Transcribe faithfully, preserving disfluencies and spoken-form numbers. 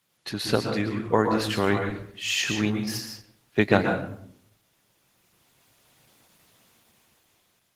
to subdue or destroy Schwinn's vegan.